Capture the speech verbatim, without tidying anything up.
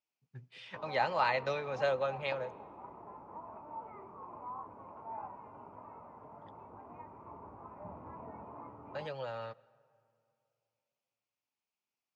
Ông giỡn hoài tôi mà sao được con heo được. Nói chung là